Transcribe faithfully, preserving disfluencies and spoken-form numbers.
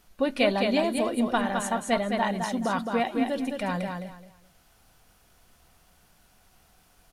poiché l'allievo impara a sapere andare in subacquea in verticale.